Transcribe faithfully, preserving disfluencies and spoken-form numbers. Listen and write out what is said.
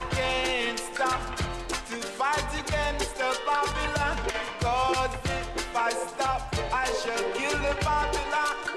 Can't stop to fight against the Babylon, cause if I stop, I shall kill the Babylon.